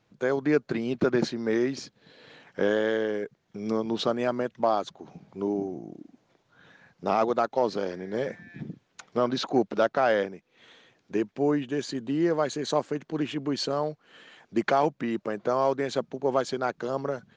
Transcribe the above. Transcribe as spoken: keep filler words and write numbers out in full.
até o dia trinta desse mês é, no, no saneamento básico, no, na água da Coserne, né? Não, desculpe, da Caerne. Depois desse dia vai ser só feito por distribuição de carro-pipa. Então a audiência pública vai ser na Câmara